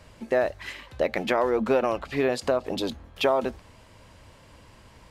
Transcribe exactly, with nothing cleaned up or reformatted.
that that can draw real good on a computer and stuff, and just draw the